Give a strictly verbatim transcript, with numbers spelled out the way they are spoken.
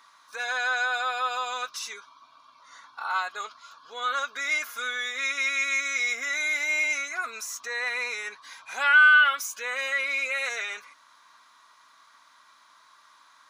Without you, I don't wanna be free. I'm staying, I'm staying.